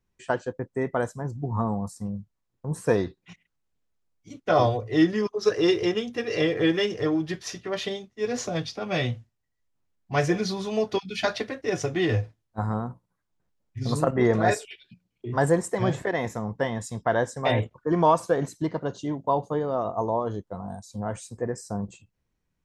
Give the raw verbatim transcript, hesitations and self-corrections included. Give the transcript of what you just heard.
chat G P T parece mais burrão, assim. Não sei. Então, ele usa, ele, ele, é inter- é- ele, é- o DeepSeek eu achei interessante também. Mas eles usam o motor do ChatGPT, sabia? Aham. Eu Eles não usam por sabia, trás do mas, ChatGPT, mas eles têm uma né? diferença, não tem? Assim, parece mais. É, Porque ele mostra, ele explica pra ti qual foi a, a lógica, né? Assim, eu acho isso interessante.